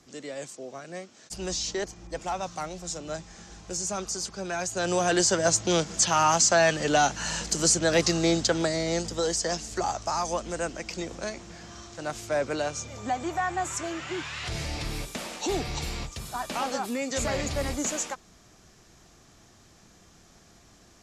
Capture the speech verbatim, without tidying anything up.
Det der i forvejen, ikke? Sådan med shit, jeg plejer at være bange for sådan noget. Men så samtidig så kan jeg mærke sådan, at nu har jeg lyst til at være sådan Tarzan, eller du ved, sådan en rigtig ninja man, du ved, så jeg fløj bare rundt med den der kniv, ikke? Den er fabulous. Lad lige være med at svinge den. Huh. Nej, nej, ninja man. Seriøst, den er lige så skarp.